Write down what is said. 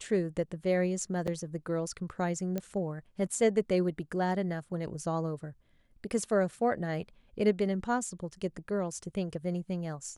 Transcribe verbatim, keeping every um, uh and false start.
true that the various mothers of the girls comprising the four had said that they would be glad enough when it was all over, because for a fortnight it had been impossible to get the girls to think of anything else.